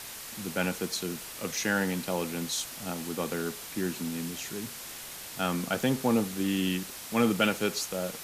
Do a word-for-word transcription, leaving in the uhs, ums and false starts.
the benefits of, of sharing intelligence uh, with other peers in the industry. Um, I think one of the one of the benefits that